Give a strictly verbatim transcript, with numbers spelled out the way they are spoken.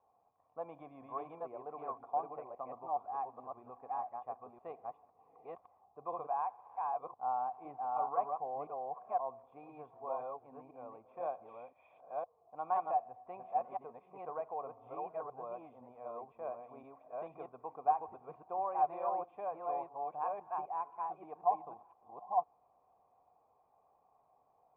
Let me give you briefly a little bit of context on the book of Acts as we look at Acts chapter six. Yes, the book of Acts uh, is a record of Jesus' work in the early church. And I make that distinction. It's a record of Jesus' work in the early church. We think of the book of Acts as the story of the early church, or perhaps the Acts of the Apostles.